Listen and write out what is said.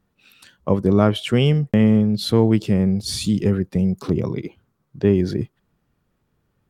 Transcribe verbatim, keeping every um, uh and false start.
of the live stream, and so we can see everything clearly. Daisy.